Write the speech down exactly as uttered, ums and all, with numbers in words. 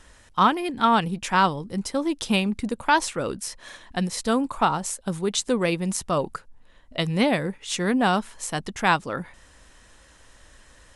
On and on he travelled until he came to the crossroads and the stone cross of which the raven spoke. And there, sure enough, sat the traveller.